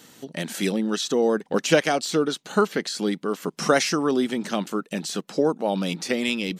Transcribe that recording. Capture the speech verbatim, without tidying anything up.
and feeling restored, or check out Serta's Perfect Sleeper for pressure-relieving comfort and support while maintaining a